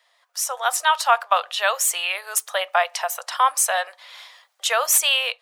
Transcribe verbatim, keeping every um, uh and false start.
So let's now talk about Josie, who's played by Tessa Thompson. Josie